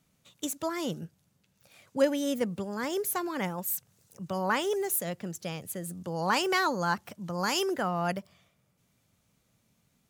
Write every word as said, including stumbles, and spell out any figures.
is blame, where we either blame someone else, blame the circumstances, blame our luck, blame God,